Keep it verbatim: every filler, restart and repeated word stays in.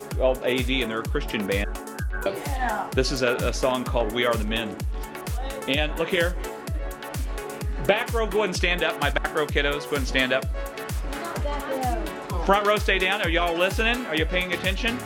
well, A E D, and they're a Christian band. Yeah. This is a, a song called We Are the Men. And look here. Back row, go ahead and stand up. My back row kiddos, go ahead and stand up. Front row, stay down. Are y'all listening? Are you paying attention?